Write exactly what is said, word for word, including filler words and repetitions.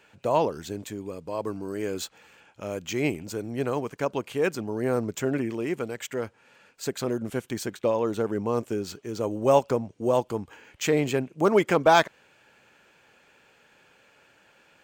dollars into uh, Bob and Maria's uh, jeans. And, you know, with a couple of kids and Maria on maternity leave, an extra six hundred fifty-six dollars every month is is a welcome, welcome change. And when we come back,